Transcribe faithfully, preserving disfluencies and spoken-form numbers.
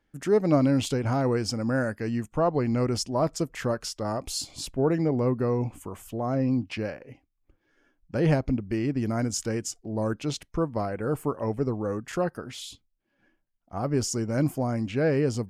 If you've driven on interstate highways in America, you've probably noticed lots of truck stops sporting the logo for Flying J. They happen to be the United States' largest provider for over-the-road truckers. Obviously, then, Flying J is a